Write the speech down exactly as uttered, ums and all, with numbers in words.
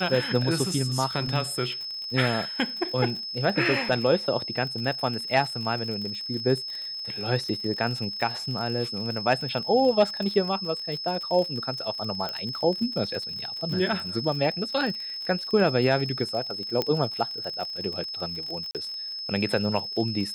Da musst du so viel machen. Fantastisch. Ja, und ich weiß nicht, dann läufst du auch die ganze Map von das erste Mal, wenn du in dem Spiel bist, dann läufst du durch diese ganzen Gassen alles und dann weißt du schon, oh, was kann ich hier machen, was kann ich da kaufen? Du kannst auch normal einkaufen, das ist erst so in Japan, halt ja. in den Supermärkten, das war halt ganz cool, aber ja, wie du gesagt hast, ich glaube, irgendwann flacht es halt ab, weil du halt dran gewohnt bist. Und dann geht es halt nur noch um die